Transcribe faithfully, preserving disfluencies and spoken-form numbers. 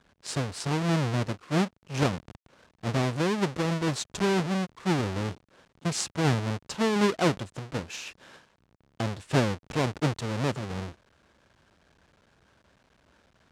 So Solomon made a great jump, and although the brambles tore him cruelly, he sprang entirely out of the bush, and fell plump into another one.